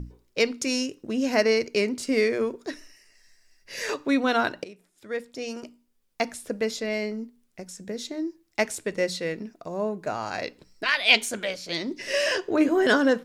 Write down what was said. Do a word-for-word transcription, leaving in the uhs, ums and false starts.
empty, we headed into, we went on a thrifting exhibition, exhibition, expedition. Oh God, not exhibition. We went on a